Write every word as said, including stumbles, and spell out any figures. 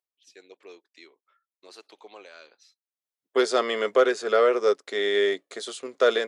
siendo productivo. No sé tú cómo le hagas. Pues a mí me parece la verdad que, que eso es un talento